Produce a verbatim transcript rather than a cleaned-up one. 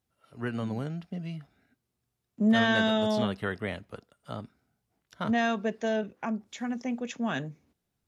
Written on the Wind, maybe? No. I mean, that, that's not a Cary Grant, but... Um, huh. No, but the I'm trying to think which one.